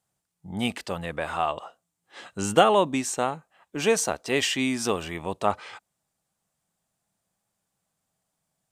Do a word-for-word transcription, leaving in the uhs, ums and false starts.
Nikto nebehal. Zdalo by sa, že sa teší zo života.